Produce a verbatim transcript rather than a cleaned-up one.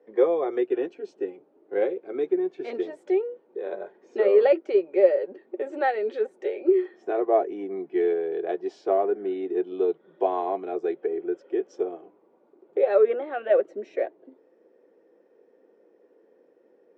go, I make it interesting, right? I make it interesting. Interesting? Yeah. So no, you like to eat good. It's not interesting. It's not about eating good. I just saw the meat. It looked bomb, and I was like, babe, let's get some. Yeah, we're going to have that with some shrimp.